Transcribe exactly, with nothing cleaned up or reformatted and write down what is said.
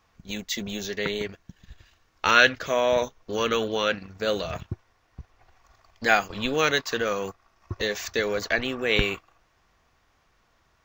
YouTube username OnCall one oh one Villa. Now, you wanted to know if there was any way